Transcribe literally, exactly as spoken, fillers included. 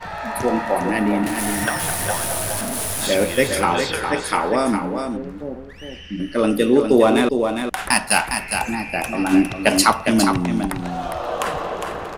ช่วงก่อนหน้านี้นะแต่ได้ข่าวได้ข่าวว่าว่ามันกำลังจะรู้ตัวนะตัวนะอาจจะอาจจะน่าจะกำลังกระชับให้มันให้มัน